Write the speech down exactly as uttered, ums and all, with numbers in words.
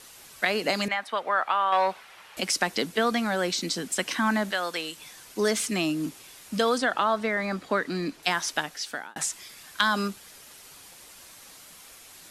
right? I mean, that's what we're all expected. Building relationships, accountability, listening, those are all very important aspects for us. Um,